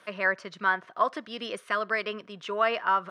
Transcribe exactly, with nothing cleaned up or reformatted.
A Heritage Month, Ulta Beauty is celebrating the joy of